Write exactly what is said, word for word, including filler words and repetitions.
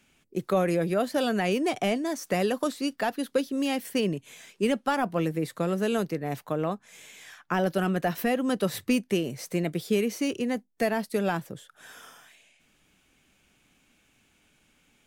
η κόρη, ο γιος, αλλά να είναι ένα στέλεχος ή κάποιος που έχει μία ευθύνη. Είναι πάρα πολύ δύσκολο, δεν λέω ότι είναι εύκολο, αλλά το να μεταφέρουμε το σπίτι στην επιχείρηση είναι τεράστιο λάθος.